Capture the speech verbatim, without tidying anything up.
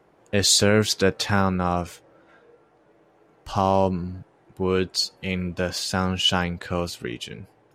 It serves the town of Palm Woods in the Sunshine Coast region.